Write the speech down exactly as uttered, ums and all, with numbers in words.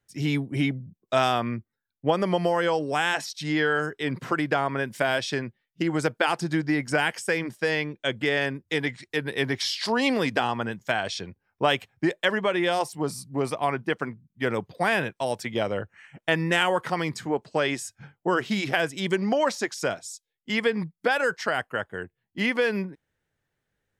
he he um, won the Memorial last year in pretty dominant fashion. He was about to do the exact same thing again in in an extremely dominant fashion. Like the, everybody else was was on a different, you know, planet altogether. And now we're coming to a place where he has even more success, even better track record, even